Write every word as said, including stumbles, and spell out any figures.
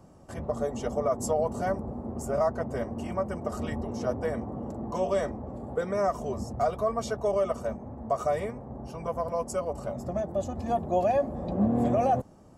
היחיד בחיים שיכול לעצור אתכם זה רק אתם. כי אם אתם תחליטו שאתם גורם ב-מאה אחוז על כל מה שקורה לכם בחיים, שום דבר לא עוצר אתכם. זאת אומרת, פשוט להיות גורם ולא לעצור.